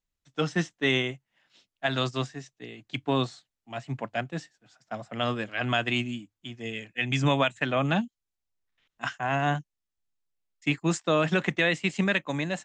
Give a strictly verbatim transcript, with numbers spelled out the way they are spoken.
dos, este, a los dos este, equipos más importantes. O sea, estamos hablando de Real Madrid y, y de el mismo Barcelona. Ajá. Sí, justo, es lo que te iba a decir. ¿Sí me recomiendas